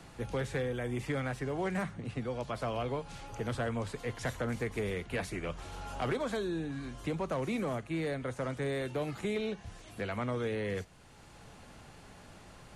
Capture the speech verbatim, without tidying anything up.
Después eh, la edición ha sido buena y luego ha pasado algo que no sabemos exactamente qué, qué ha sido. Abrimos el tiempo taurino aquí en Restaurante Don Gil de la mano de